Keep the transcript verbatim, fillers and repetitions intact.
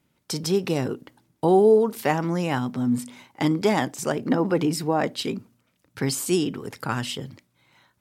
to dig out old family albums and dance like nobody's watching. Proceed with caution.